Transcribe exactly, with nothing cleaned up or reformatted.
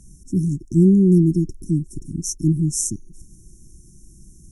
She had unlimited confidence in herself.